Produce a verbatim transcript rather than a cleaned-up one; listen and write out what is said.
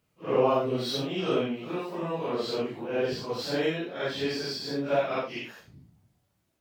Probando el sonido del micrófono con los auriculares Corsair H S sesenta Aptic.